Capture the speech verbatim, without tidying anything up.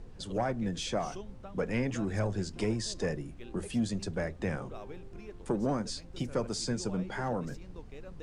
widened and shot, but Andrew held his gaze steady, refusing to back down. For once, he felt a sense of empowerment.